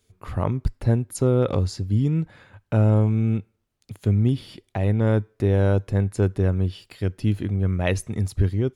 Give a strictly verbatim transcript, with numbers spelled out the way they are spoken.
Crump-Tänze aus Wien. Ähm, für mich einer der Tänze, der mich kreativ irgendwie am meisten inspiriert.